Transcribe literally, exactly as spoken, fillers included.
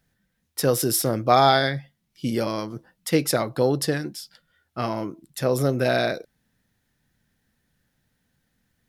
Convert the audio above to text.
tells his son bye. He uh, takes out Gotenks, um, tells him that